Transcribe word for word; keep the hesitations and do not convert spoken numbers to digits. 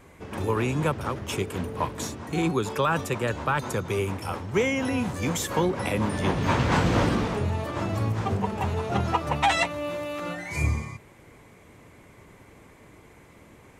Worrying about chicken pox, he was glad to get back to being a really useful engine.